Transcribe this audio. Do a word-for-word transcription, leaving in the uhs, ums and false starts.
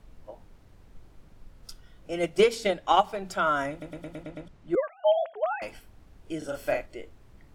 In addition, oftentimes your life is affected